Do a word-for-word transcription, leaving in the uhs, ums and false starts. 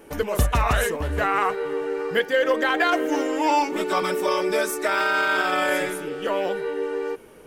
The most high, so, yeah. Mettez le garde à vous. We're coming from the sky. Yo.